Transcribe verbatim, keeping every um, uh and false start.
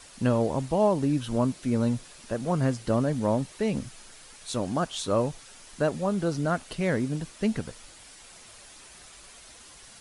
No, a ball leaves one feeling that one has done a wrong thing, so much so that one does not care even to think of it.